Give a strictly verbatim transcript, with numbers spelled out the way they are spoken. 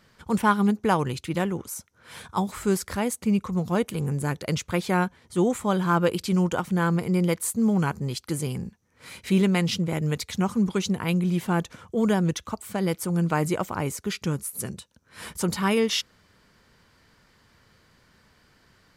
und fahren mit Blaulicht wieder los. Auch fürs Kreisklinikum Reutlingen sagt ein Sprecher, so voll habe ich die Notaufnahme in den letzten Monaten nicht gesehen. Viele Menschen werden mit Knochenbrüchen eingeliefert oder mit Kopfverletzungen, weil sie auf Eis gestürzt sind. Zum Teil